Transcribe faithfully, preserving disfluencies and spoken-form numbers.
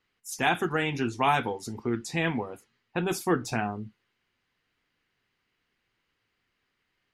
Stafford Range's rivals include Tamworth, Hednesford Town.